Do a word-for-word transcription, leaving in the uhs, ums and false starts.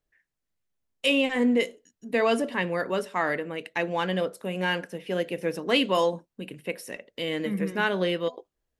And there was a time where it was hard. I'm like, I want to know what's going on because I feel like if there's a label, we can fix it. And if mm-hmm. there's not a label,